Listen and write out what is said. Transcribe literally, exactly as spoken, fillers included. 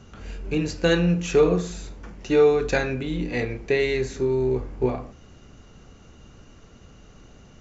Winston Choos Thio Chan Bee and Tay Seow Huah